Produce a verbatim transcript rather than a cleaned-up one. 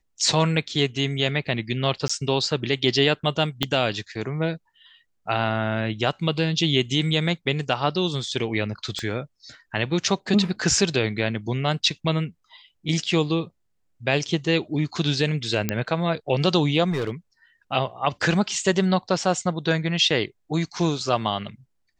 sonraki yediğim yemek hani günün ortasında olsa bile gece yatmadan bir daha acıkıyorum ve e, yatmadan önce yediğim yemek beni daha da uzun süre uyanık tutuyor. Hani bu çok kötü bir kısır döngü. Hani bundan çıkmanın ilk yolu belki de uyku düzenimi düzenlemek ama onda da uyuyamıyorum. A- a- Kırmak istediğim noktası aslında bu döngünün şey, uyku zamanım.